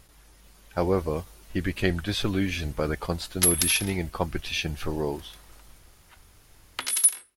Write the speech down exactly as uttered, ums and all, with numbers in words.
However, he became disillusioned by the constant auditioning and competition for roles.